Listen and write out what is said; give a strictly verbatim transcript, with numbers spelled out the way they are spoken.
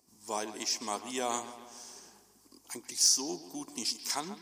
weil ich Maria eigentlich so gut nicht kannte.